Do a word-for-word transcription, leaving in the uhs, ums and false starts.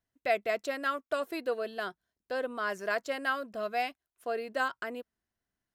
पेट्याचें नांव टॉफी दवरलां तर माजराचें नांव धवें, फरिदा आनी